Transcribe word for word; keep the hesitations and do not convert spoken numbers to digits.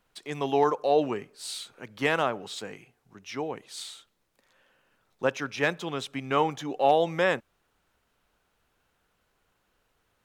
In the Lord always. Again I will say, rejoice. Let your gentleness be known to all men.